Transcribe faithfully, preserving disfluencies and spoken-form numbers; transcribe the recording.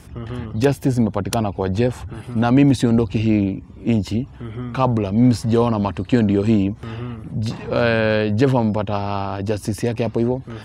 Mm-hmm. Justice imepatikana kwa Jeff. Mm-hmm. Na mimi siondoki hii inchi mm-hmm. kabla mimi sijaona matukio ndio hii. Mm-hmm. uh, Jeff amepata justice yake hapo hivyo. Mm-hmm.